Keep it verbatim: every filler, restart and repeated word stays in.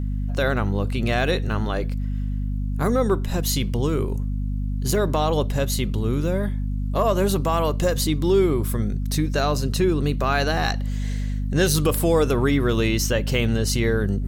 there and I'm looking at it and I'm like, I remember Pepsi Blue. Is there a bottle of Pepsi Blue there? Oh, there's a bottle of Pepsi Blue from two thousand two. Let me buy that. And this is before the re-release that came this year in